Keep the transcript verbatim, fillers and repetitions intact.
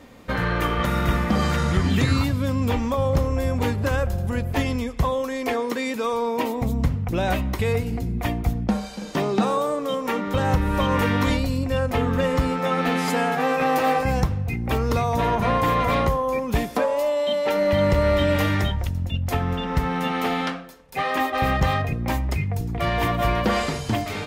You leave in the morning with everything you own in your little black cave, alone on the platform, the wind and the rain on the sad and lonely face.